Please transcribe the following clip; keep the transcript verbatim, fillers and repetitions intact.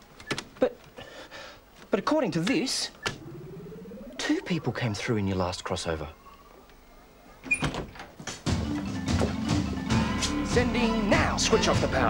But... But according to this, two people came through in your last crossover. Sending now. Switch off the power.